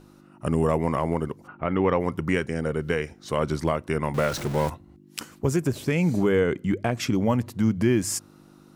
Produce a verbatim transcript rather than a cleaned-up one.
I knew what I wanted. I wanted. I knew what I wanted to be at the end of the day. So I just locked in on basketball. Was it a thing where you actually wanted to do this